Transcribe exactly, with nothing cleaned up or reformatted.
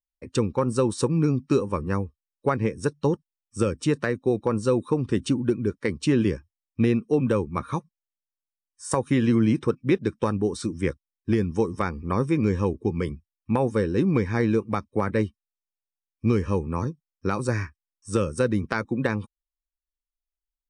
chồng con dâu sống nương tựa vào nhau, quan hệ rất tốt. Giờ chia tay cô con dâu không thể chịu đựng được cảnh chia lìa, nên ôm đầu mà khóc. Sau khi Lưu Lý Thuật biết được toàn bộ sự việc, liền vội vàng nói với người hầu của mình, mau về lấy mười hai lượng bạc qua đây. Người hầu nói, lão gia, giờ gia đình ta cũng đang